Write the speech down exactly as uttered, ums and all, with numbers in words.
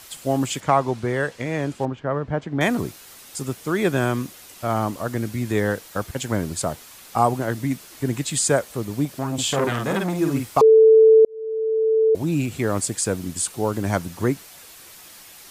former Chicago Bear, and former Chicago Bear Patrick Mannelly. So the three of them um, are going to be there. Or Patrick Mannelly, sorry. Uh, we're going to be going to get you set for the week one show, and then immediately we here on six seventy The Score are going to have the great